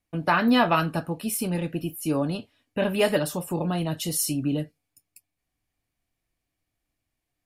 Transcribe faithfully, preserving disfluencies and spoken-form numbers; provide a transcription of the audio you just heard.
La montagna vanta pochissime ripetizioni per via della sua forma inaccessibile.